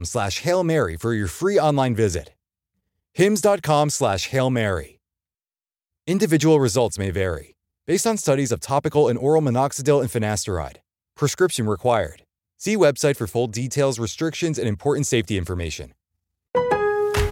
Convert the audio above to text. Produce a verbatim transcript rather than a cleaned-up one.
slash Hail Mary for your free online visit. hims.com slash Hail Mary. Individual results may vary, based on studies of topical and oral minoxidil and finasteride. Prescription required. See website for full details, restrictions, and important safety information.